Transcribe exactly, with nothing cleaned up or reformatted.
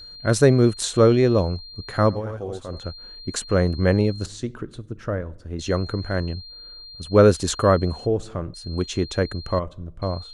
As they moved slowly along, the cowboy horse hunter explained many of the secrets of the trail to his young companion, as well as describing horse hunts in which he had taken part in the past.